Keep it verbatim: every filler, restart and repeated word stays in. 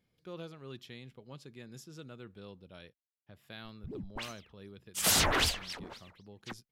This build hasn't really changed, but once again, this is another build that I have found that the more I play with it, the more I get comfortable. Because